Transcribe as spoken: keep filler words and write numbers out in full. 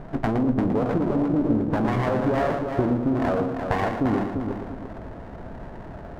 An den Wochenenden im Sommerhalbjahr finden auch Fahrten